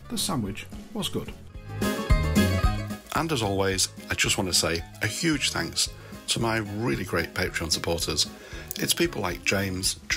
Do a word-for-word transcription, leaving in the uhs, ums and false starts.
the sandwich was good. And as always, I just want to say a huge thanks to my really great Patreon supporters. It's people like James,